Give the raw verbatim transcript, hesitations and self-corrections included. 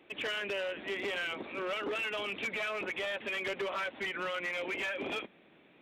Trying to, you know, run, run it on two gallons of gas and then go do a high-speed run. You know, we got